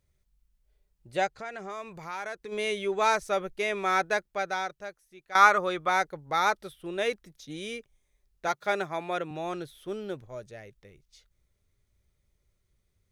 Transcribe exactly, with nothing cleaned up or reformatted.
जखन हम भारतमे युवासभकेँ मादक पदार्थक शिकार होयबाक बात सुनैत छी तखन हमर मन सुन्न भऽ जाइत अछि।